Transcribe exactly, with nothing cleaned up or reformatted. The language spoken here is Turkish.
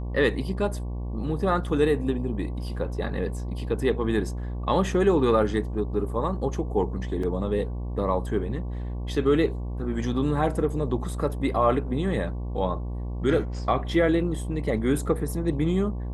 Evet, iki kat muhtemelen tolere edilebilir bir iki kat. Yani evet, iki katı yapabiliriz. Ama şöyle oluyorlar jet pilotları falan. O çok korkunç geliyor bana ve daraltıyor beni. İşte böyle tabii vücudunun her tarafına dokuz kat bir ağırlık biniyor ya o an. Böyle Evet. akciğerlerinin üstündeki yani göğüs kafesine de biniyor.